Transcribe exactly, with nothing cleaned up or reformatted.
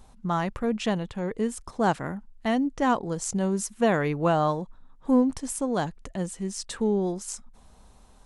My progenitor is clever, and doubtless knows very well whom to select as his tools.